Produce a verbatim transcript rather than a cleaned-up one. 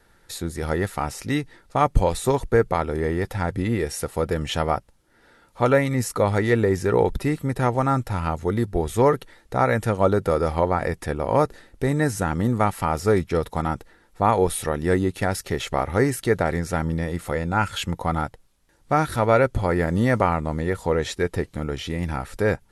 سوزی‌های فصلی و پاسخ به بلایای طبیعی استفاده می شود. حالا این ایستگاه‌های لیزر اپتیک می توانند تحولی بزرگ در انتقال داده‌ها و اطلاعات بین زمین و فضا ایجاد کنند و استرالیا یکی از کشورهایی است که در این زمینه ایفای نقش می کند. و خبر پایانی برنامه خورشت تکنولوژی این هفته.